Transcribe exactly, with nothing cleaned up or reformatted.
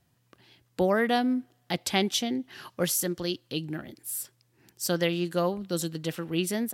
boredom, attention, or simply ignorance. So there you go. Those are the different reasons.